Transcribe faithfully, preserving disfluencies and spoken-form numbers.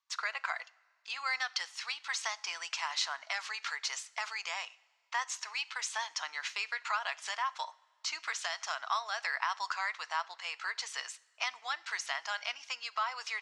It's credit card. You earn up to three percent daily cash on every purchase every day. That's three percent on your favorite products at Apple, two percent on all other Apple Card with Apple Pay purchases, and one percent on anything you buy with your